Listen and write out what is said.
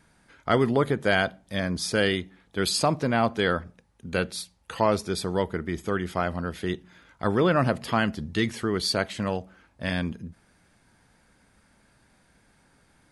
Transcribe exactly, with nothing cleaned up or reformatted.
I would look at that and say there's something out there that's caused this Oroka to be thirty-five hundred feet. I really don't have time to dig through a sectional and